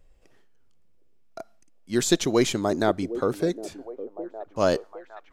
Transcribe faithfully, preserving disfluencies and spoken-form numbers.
your situation might not be perfect, but